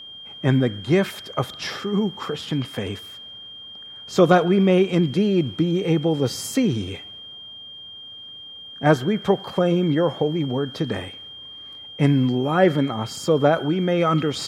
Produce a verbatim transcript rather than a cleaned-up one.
and the gift of true Christian faith, so that we may indeed be able to see, as we proclaim your holy word today, enliven us so that we may understand